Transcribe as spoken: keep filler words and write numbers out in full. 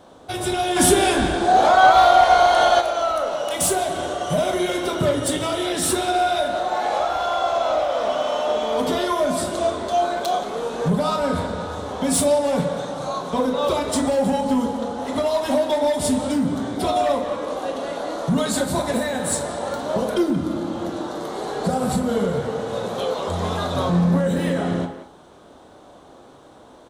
Beetje naar je zin! Ik zeg, hebben jullie het een beetje naar je zin? Oké okay, jongens, we gaan er met z'n allen nog een tandje bovenop doen. Ik wil al die handen omhoog zien, nu, kom erop. Raise your fucking hands, want nu gaat het gebeuren. We're here.